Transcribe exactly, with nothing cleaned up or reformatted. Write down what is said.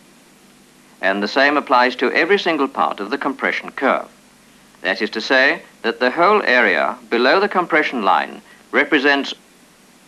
And the same applies to every single part of the compression curve. That is to say that the whole area below the compression line represents